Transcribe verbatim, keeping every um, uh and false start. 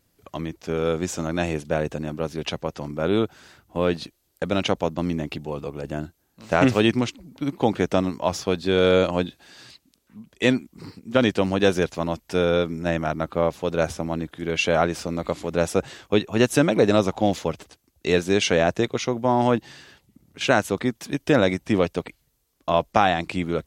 amit viszonylag nehéz beállítani a brazil csapaton belül, hogy ebben a csapatban mindenki boldog legyen. Tehát, hogy itt most konkrétan az, hogy, hogy én gyanítom, hogy ezért van ott Neymarnak a fodrásza, manikűröse, Alissonnak a fodrásza, hogy, hogy egyszerűen meglegyen az a komfort érzés a játékosokban, hogy srácok, itt, itt tényleg itt ti vagytok a pályán kívül